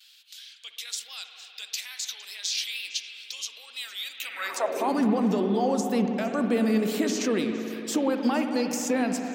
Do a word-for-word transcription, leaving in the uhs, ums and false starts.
But guess what? The tax code has changed. Those ordinary income rates are probably one of the lowest they've ever been in history. So it might make sense